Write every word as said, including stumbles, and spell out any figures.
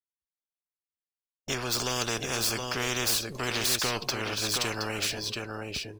He was lauded as the greatest British sculptor of his generation.